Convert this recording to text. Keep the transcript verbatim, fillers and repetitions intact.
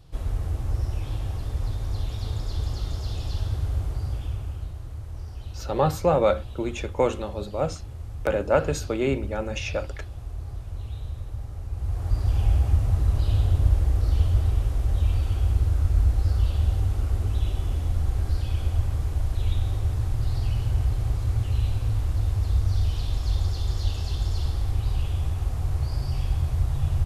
Сама слава кличе кожного з вас передати своє ім'я нащадкам.